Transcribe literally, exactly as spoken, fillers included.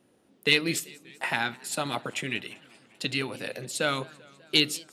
they at least have some opportunity to deal with it. And so it's